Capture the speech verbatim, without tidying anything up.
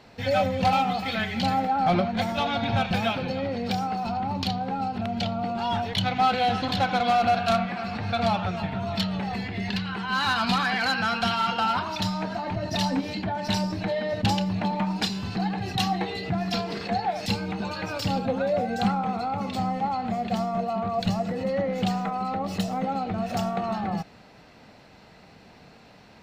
बड़ा मुश्किल है। हेलो एग्जाम ऑफिसर से जाते एक करवा रहे हैं सुरता करवा रहा करवा तंते मायण नंदाला